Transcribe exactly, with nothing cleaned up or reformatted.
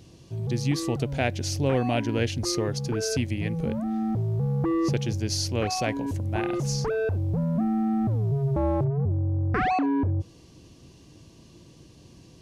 it is useful to patch a slower modulation source to the C V input, such as this slow cycle for maths.